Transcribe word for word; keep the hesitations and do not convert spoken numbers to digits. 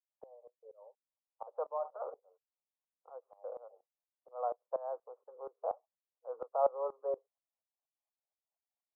अच्छा बॉटल, अच्छा बड़ा अच्छा है क्वेश्चन पूछा। बताओ रोज बेक